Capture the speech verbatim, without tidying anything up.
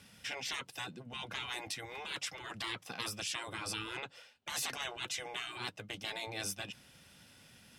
relationship that we'll go into much more depth as the show goes on. Basically, what you know at the beginning is that